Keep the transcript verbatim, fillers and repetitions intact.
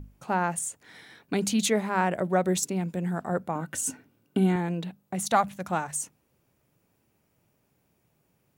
class, my teacher had a rubber stamp in her art box, and I stopped the class.